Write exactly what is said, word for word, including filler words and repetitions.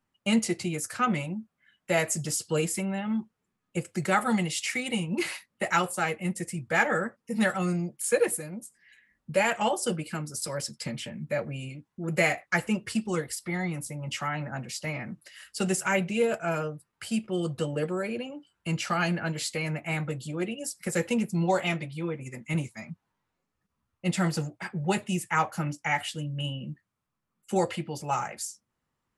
entity is coming that's displacing them, if the government is treating the outside entity better than their own citizens, that also becomes a source of tension that we, that I think people are experiencing and trying to understand. So this idea of people deliberating and trying to understand the ambiguities, because I think it's more ambiguity than anything in terms of what these outcomes actually mean for people's lives.